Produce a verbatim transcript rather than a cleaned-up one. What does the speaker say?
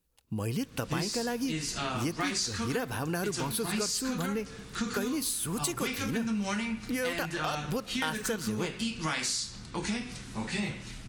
मैले तपाईका लागि यति गहिरा भावनाहरू महसुस गर्छु भन्ने कहिले सोचेको थिइनँ। यो एउटा अद्भुत आश्चर्य हो। Okay? Okay.